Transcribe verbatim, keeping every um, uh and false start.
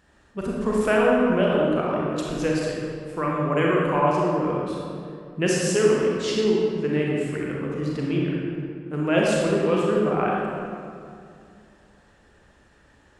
With a profound melancholy which possessed him, from whatever cause it arose, necessarily chilled the native freedom of his demeanor, unless when it was revived,